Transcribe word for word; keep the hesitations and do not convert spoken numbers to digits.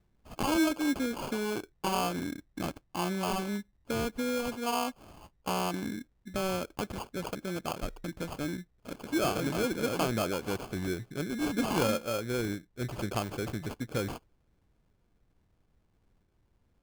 I'm looking to start, um, like, online therapy as well, um, but I just, just something about, like, in person. Yeah, I mean, this, this time got this for you. And this, this is a, a very interesting conversation just because